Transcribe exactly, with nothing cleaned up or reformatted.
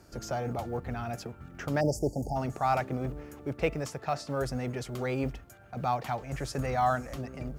It's excited about working on it. It's a tremendously compelling product, and we've, we've taken this to customers and they've just raved about how interested they are in, in, in